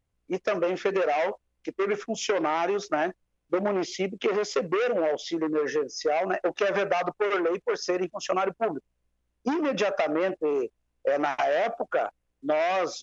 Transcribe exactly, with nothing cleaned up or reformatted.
e também federal, que teve funcionários, né, do município que receberam o auxílio emergencial, né, o que é vedado por lei por serem funcionário público. Imediatamente, é, na época, nós